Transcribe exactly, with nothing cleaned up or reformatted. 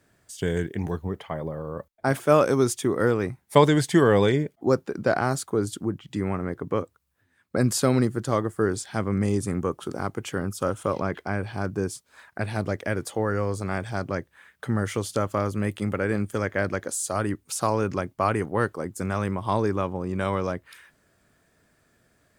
in working with Tyler. I felt it was too early. Felt it was too early. What the, the ask was, would do you want to make a book? And so many photographers have amazing books with Aperture, and so I felt like I had had this, I'd had like editorials and I'd had like commercial stuff I was making, but I didn't feel like I had like a solid, solid like body of work, like Zanelli Mahali level, you know, or like